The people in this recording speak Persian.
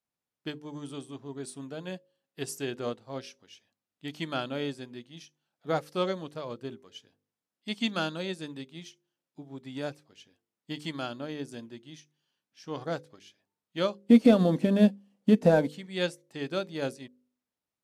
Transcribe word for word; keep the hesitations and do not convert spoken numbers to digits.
به بروز و ظهور رسوندن استعدادهاش باشه. یکی معنای زندگیش رفتار متعادل باشه. یکی معنای زندگیش عبودیت باشه. یکی معنای زندگیش شهرت باشه. یا یکی هم ممکنه یه ترکیبی از تعدادی از این